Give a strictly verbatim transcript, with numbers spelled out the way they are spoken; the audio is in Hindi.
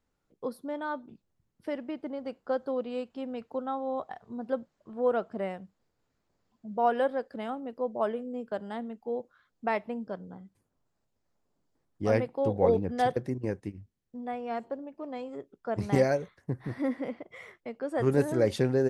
उसमें ना अब फिर भी इतनी दिक्कत हो रही है कि मेरे को ना वो मतलब वो रख रहे हैं, बॉलर रख रहे हैं, और मेरे को बॉलिंग नहीं करना है, मेरे को बैटिंग करना है। और यार मेरे को तो बॉलिंग अच्छी ओपनर करती नहीं आती। नहीं यार, पर मेरे को नहीं करना है। यार मेरे को सच तूने में। सिलेक्शन